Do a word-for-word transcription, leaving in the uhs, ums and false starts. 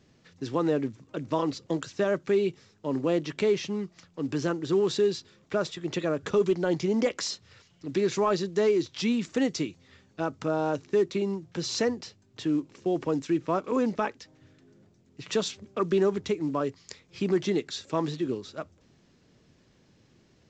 There's one there to advance oncotherapy, on way education, on Bizant resources. Plus, you can check out our COVID nineteen index. The biggest rise today is Gfinity, up uh, thirteen percent to four point three five. Oh, in fact, it's just been overtaken by Hemogenics Pharmaceuticals, up